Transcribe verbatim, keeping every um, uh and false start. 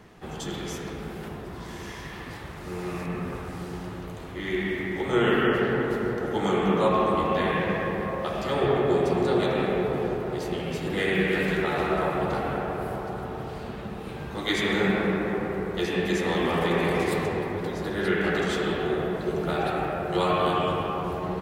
구질이 있어요. 음, 이 오늘 복음은 누가복음인데 마태오 복음 삼 장에도 예수님이 세 개의 이야기가 나옵니다. 거기에서는 예수님께서 요한에게 세례를 받으시고 그러니까 요한이